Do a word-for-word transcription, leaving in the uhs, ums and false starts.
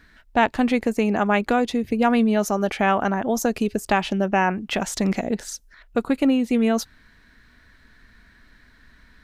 Backcountry cuisine are my go-to for yummy meals on the trail, and I also keep a stash in the van just in case. For quick and easy meals,